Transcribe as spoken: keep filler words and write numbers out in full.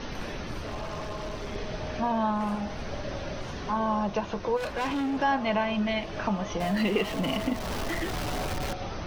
ああ、ああ、じゃあそこら辺が狙い目かもしれないですね。